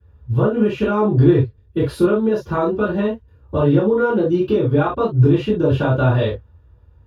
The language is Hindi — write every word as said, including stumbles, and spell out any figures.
वन विश्राम गृह एक सुरम्य स्थान पर है और यमुना नदी के व्यापक दृश्य दर्शाता है।